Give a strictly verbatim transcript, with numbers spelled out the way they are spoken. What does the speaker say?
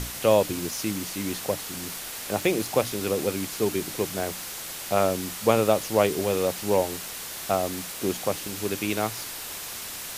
Derby with serious, serious questions. And I think there's questions about whether he'd still be at the club now. Um, whether that's right or whether that's wrong, um, those questions would have been asked.